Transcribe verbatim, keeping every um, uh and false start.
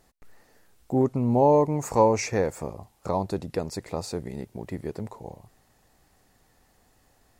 Guten Morgen, Frau Schäfer, raunte die ganze Klasse wenig motiviert im Chor.